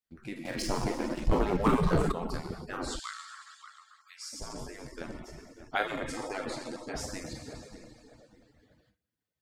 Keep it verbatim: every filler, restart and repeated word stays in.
give him something that he probably wouldn't have gotten elsewhere. It's something that I think it's the best thing to do.